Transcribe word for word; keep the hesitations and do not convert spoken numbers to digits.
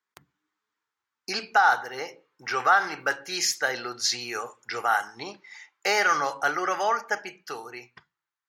Il padre, Giovanni Battista e lo zio, Giovanni, erano a loro volta pittori.